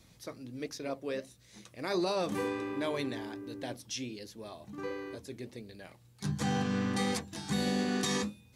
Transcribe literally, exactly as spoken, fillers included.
something to mix it up with. And I love knowing that, that that's G as well. That's a good thing to know.